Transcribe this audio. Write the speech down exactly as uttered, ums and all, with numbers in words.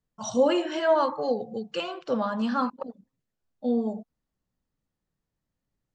거의 회화고 뭐 게임도 많이 하고 어.